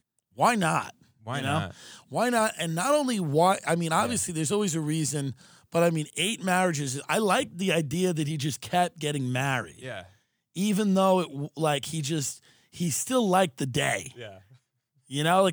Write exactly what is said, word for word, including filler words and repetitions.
why not? Why you know? not? Why not? And not only why, I mean, obviously yeah. there's always a reason, but I mean, eight marriages, I like the idea that he just kept getting married. Yeah. Even though, it like, he just, he still liked the day. Yeah. You know, like,